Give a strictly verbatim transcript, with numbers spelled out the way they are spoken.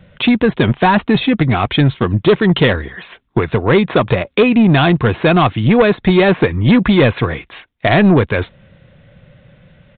Cheapest and fastest shipping options from different carriers, with rates up to eighty-nine percent off U S P S and U P S rates. And with this